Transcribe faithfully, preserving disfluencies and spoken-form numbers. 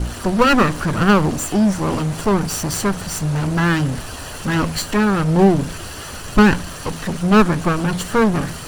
The weather could always easily influence the surface of my mind, my external mood, but it could never go much further.